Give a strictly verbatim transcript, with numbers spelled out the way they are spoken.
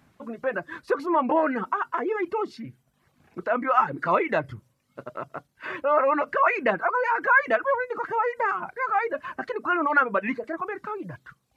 kunipenda. Sio kusema mbona. Ah ah hiyo haitoshi. Utaambiwa ah kawaida tu. Unaona kawaida. Anakuambia kawaida. Mimi kwa kawaida. Kwa kawaida. Lakini kweli unaona amebadilika. Anakuambia kawaida tu.